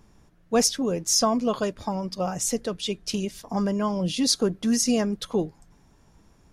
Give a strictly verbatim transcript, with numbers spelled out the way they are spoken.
Westwood semble répondre à cet objectif en menant jusqu'au douzième trou.